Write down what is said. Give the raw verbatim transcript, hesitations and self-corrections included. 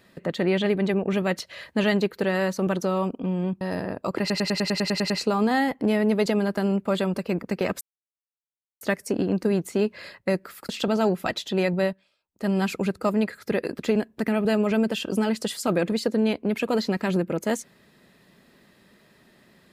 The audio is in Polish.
Czyli jeżeli będziemy używać narzędzi, które są bardzo mm, określone, nie, nie wejdziemy na ten poziom takiej, takiej abstrakcji i intuicji, w której trzeba zaufać, czyli jakby ten nasz użytkownik, który, czyli tak naprawdę możemy też znaleźć coś w sobie. Oczywiście to nie, nie przekłada się na każdy proces,